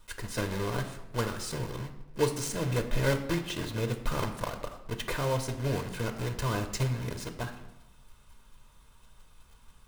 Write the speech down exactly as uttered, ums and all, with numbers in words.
concerning life, when I saw them, was to sell me a pair of breeches made of palm fibre, which Carlos had worn throughout the entire ten years of battle.